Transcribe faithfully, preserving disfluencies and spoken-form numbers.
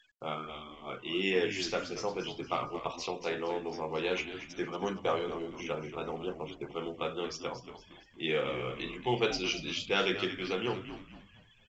Euh, et juste après ça, en fait, j'étais pas reparti en Thaïlande dans un voyage. C'était vraiment une période où j'arrivais pas à dormir, enfin, j'étais vraiment pas bien, et cetera. Et, euh, et du coup, en fait, j'étais avec quelques amis.